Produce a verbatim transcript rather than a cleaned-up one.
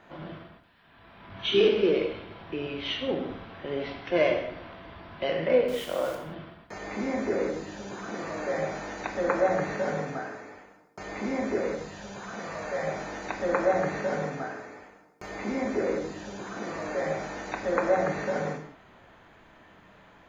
Cine Iisus Hristos eleison, Cine Iisus Hristos eleison, Cine Iisus Hristos eleison, Cine Iisus Hristos eleison.